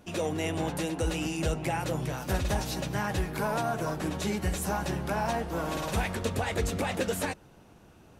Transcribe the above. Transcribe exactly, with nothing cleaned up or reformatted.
이거 내 모든 걸 잃어가도 난 다시 나를 걸어 금지된 선을 밟아 발끝도 밟았지 밟혀도 상